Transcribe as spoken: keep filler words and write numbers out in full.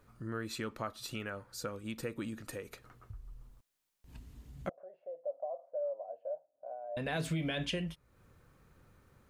Mauricio Pochettino. So you take what you can take. Appreciate the thoughts there, Elijah. Uh, and as we mentioned,